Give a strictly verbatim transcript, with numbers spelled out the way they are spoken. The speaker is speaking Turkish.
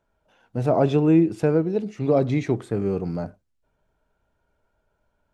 Mesela acılıyı sevebilirim çünkü acıyı çok seviyorum ben.